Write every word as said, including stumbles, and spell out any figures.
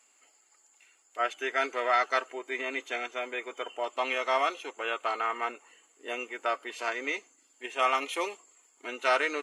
Pastikan bahwa akar putihnya ini jangan sampai ikut terpotong ya kawan, supaya tanaman yang kita pisah ini bisa langsung mencari nutrien